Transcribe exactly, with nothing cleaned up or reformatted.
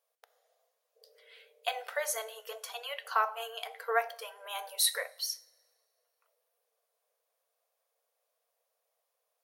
In prison, he continued copying and correcting manuscripts.